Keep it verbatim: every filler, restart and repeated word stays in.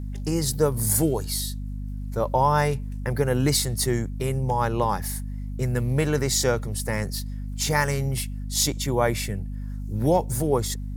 is the voice that I am going to listen to in my life in the middle of this circumstance, challenge, situation? What voice